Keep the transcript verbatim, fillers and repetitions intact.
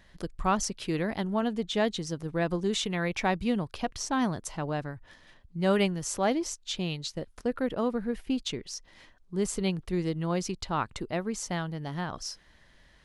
The prosecutor and one of the judges of the Revolutionary Tribunal kept silence, however, noting the slightest change that flickered over her features, listening through the noisy talk to every sound in the house.